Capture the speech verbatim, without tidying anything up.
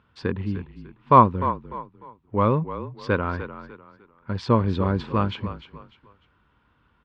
said he. "Father." "Well?" said I. I saw his eyes flashing.